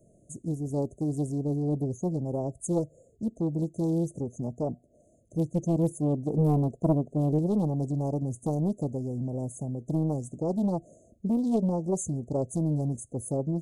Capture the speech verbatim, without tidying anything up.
izuzetke izazivaju oduševljene reakcije i publike i stručnjaka. Kritičari su od njenog prvog pojavljivanja na međunarodnoj sceni, kada je imala samo trinaest godina, bili jednoglasni u proceni njenih